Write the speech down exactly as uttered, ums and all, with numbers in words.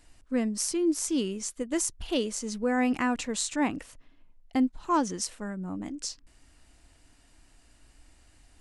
Rim soon sees that this pace is wearing out her strength, and pauses for a moment.